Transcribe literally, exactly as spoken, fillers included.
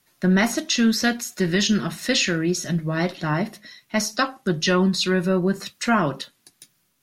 The Massachusetts Division of Fisheries and Wildlife has stocked the Jones River with trout.